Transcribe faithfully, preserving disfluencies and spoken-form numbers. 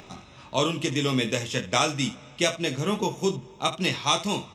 और उनके दिलों में दहशत डाल दी कि अपने घरों को खुद अपने हाथों